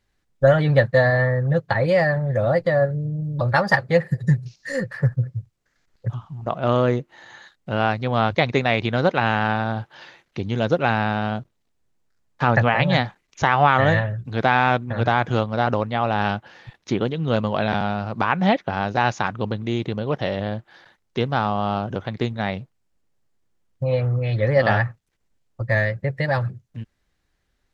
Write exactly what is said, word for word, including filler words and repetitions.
Đó là dung dịch ờ, nước tẩy ờ, rửa cho bồn tắm sạch chứ. Đội ơi. Ờ, nhưng mà cái hành tinh này thì nó rất là kiểu như là rất là hào Sạch nhoáng sẽ mà. nha, xa hoa luôn đấy. À, người ta người à, ta thường người ta đồn nhau là chỉ có những người mà gọi là bán hết cả gia sản của mình đi thì mới có thể tiến vào ờ, được hành tinh này. nghe nghe dữ vậy Ờ. ta. Ok, tiếp tiếp ông. Ừ.